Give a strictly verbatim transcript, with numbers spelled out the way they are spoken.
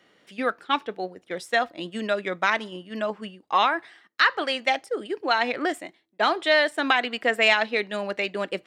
if you're comfortable with yourself and you know your body and you know who you are, I believe that too. You can go out here, listen, don't judge somebody because they out here doing what they doing. If